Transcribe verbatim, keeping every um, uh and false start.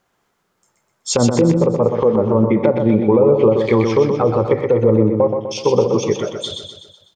S'entén per persones o entitats vinculades les que ho són als efectes de l'impost sobre societats.